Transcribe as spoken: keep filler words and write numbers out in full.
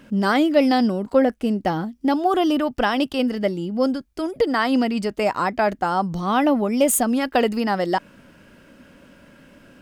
ನಾಯಿಗಳ್ನ ನೋಡ್ಕೊಳಕ್ಕೇಂತ ನಮ್ಮೂರಲ್ಲಿರೋ ಪ್ರಾಣಿ ಕೇಂದ್ರದಲ್ಲಿ ಒಂದು ತುಂಟ್ ನಾಯಿಮರಿ ಜೊತೆ ಆಟಾಡ್ತಾ ಭಾಳ ಒಳ್ಳೆ ಸಮಯ ಕಳೆದ್ವಿ ನಾವೆಲ್ಲ.